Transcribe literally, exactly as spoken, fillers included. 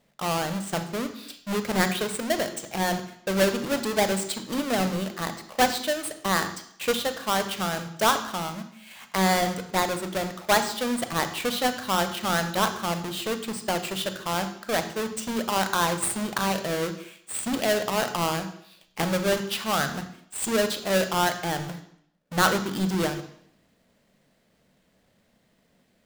on something, you can actually submit it. And the way that you would do that is to email me at questions at trisha car charm dot com. And that is, again, questions at trisha car charm dot com. Be sure to spell Trisha Carr correctly, T R I C I A C A R R, and the word charm, C H A R M, not with the E D O.